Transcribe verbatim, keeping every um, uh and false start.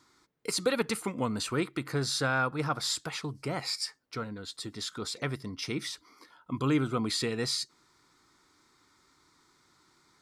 It's a bit of a different one this week because uh, we have a special guest joining us to discuss everything Chiefs. And believe us when we say this,